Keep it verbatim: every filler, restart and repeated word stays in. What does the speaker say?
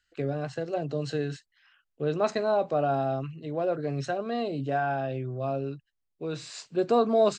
que van a hacerla, entonces, pues más que nada para igual organizarme y ya igual, pues de todos modos